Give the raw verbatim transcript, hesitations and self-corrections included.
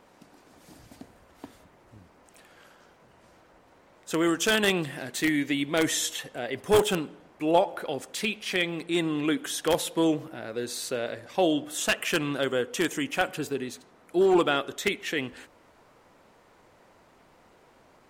So we're returning uh, to the most uh, important block of teaching in Luke's Gospel. Uh, there's a whole section over two or three chapters that is all about the teaching